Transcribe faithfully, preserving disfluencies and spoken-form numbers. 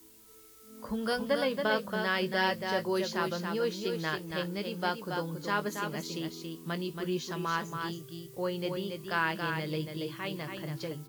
ꯈꯨꯡꯒꯪꯗ ꯂꯩꯕ ꯈꯨꯟꯅꯥꯏꯗ ꯖꯒꯣꯏ ꯁꯥꯕ ꯃꯤꯑꯣꯏꯁꯤꯡꯅ ꯊꯦꯡꯅꯔꯤꯕ ꯈꯨꯗꯣꯡꯆꯥꯕꯁꯤꯡ ꯑꯁꯤ ꯃꯅꯤꯄꯨꯔꯤ ꯁꯃꯥꯖꯒꯤ ꯑꯣꯏꯅꯗꯤ ꯀꯥ ꯍꯦꯟꯅ ꯂꯩꯇꯦ ꯍꯥꯏꯅ ꯈꯟꯖꯩ꯫